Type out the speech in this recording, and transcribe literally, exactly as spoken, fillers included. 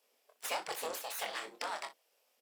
这不仅仅是懒惰的，